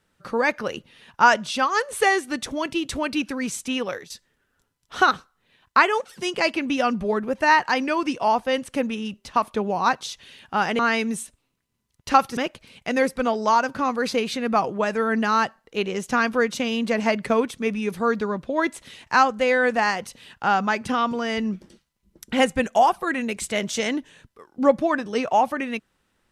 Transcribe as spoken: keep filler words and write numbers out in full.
correctly. Uh, John says the twenty twenty-three Steelers. Huh. I don't think I can be on board with that. I know the offense can be tough to watch uh, and at times tough to make. And there's been a lot of conversation about whether or not it is time for a change at head coach. Maybe you've heard the reports out there that uh, Mike Tomlin has been offered an extension, reportedly offered an